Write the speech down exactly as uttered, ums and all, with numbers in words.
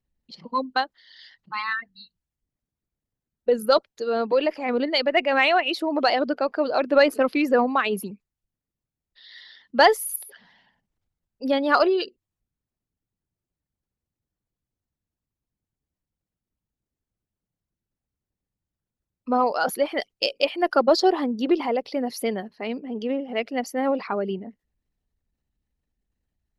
مش هم. فيعني بالظبط، ما بقول لك هيعملوا لنا اباده جماعيه ويعيشوا هم بقى، ياخدوا كوكب الارض بقى يتصرفوا فيه زي ما هم عايزين. بس يعني هقول. ما هو اصل احنا احنا كبشر هنجيب الهلاك لنفسنا، فاهم؟ هنجيب الهلاك لنفسنا واللي حوالينا.